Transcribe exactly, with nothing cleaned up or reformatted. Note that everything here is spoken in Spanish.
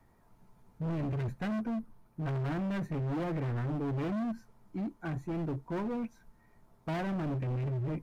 Mientras tanto, la banda seguía grabando demos y haciendo covers para mantenerse